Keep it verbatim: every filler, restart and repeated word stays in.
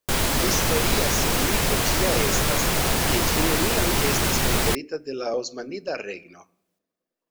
Historia signifo ĝia estas, ke ĝi neniam estis konkerita de la Osmanida Regno.